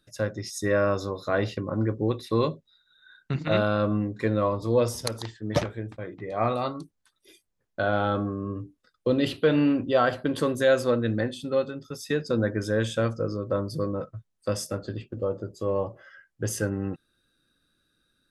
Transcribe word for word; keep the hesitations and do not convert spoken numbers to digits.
gleichzeitig sehr so reich im Angebot so. Mhm. Ähm, genau, sowas hört sich für mich auf jeden Fall ideal an. Ähm, und ich bin, ja, ich bin schon sehr so an den Menschen dort interessiert, so an der Gesellschaft, also dann so eine, was natürlich bedeutet, so ein bisschen